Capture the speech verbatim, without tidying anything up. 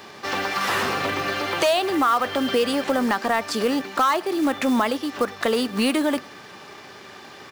தேனி மாவட்டம் பெரியகுளம் நகராட்சியில் காய்கறி மற்றும் மளிகை பொருட்களை வீடுகளுக்கு